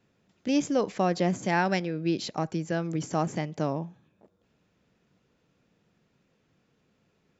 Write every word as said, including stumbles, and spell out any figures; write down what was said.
please look for Jasiah when you reach Autism Resource Centre